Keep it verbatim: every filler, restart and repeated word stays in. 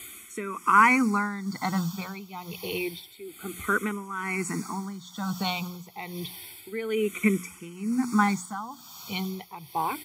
So I learned at a very young age to compartmentalize and only show things and really contain myself in a box.